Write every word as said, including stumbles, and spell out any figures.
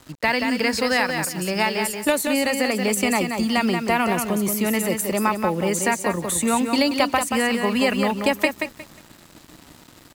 evitar el ingreso de armas ilegales, los líderes de la Iglesia en Haití lamentaron las condiciones de extrema pobreza, corrupción y la incapacidad del gobierno que afectan